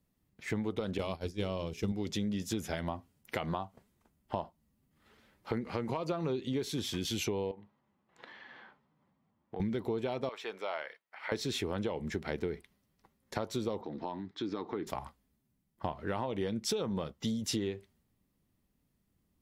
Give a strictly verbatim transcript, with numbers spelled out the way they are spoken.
宣布断交，还是要宣布经济制裁吗？敢吗？哈，很很夸张的一个事实是说，我们的国家到现在还是喜欢叫我们去排队，他制造恐慌，制造匮乏，好，然后连这么低阶